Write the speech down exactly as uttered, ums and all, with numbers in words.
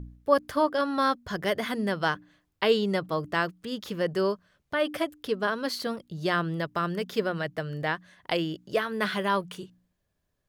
ꯄꯣꯠꯊꯣꯛ ꯑꯃ ꯐꯒꯠꯍꯟꯅꯕ ꯑꯩꯅ ꯄꯥꯎꯇꯥꯛ ꯄꯤꯈꯤꯕꯗꯨ ꯄꯥꯏꯈꯠꯈꯤꯕ ꯑꯃꯁꯨꯡ ꯌꯥꯝꯅ ꯄꯥꯝꯅꯈꯤꯕ ꯃꯇꯝꯗ ꯑꯩ ꯌꯥꯝꯅ ꯍꯔꯥꯎꯈꯤ ꯫